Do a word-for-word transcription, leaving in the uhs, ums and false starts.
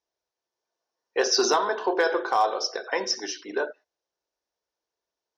Er ist zusammen mit Roberto Carlos der einzige Spieler,